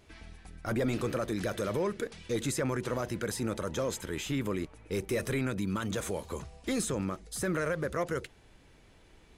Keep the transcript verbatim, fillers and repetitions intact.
Abbiamo incontrato il gatto e la volpe e ci siamo ritrovati persino tra giostre, scivoli e teatrino di mangiafuoco. Insomma, sembrerebbe proprio che...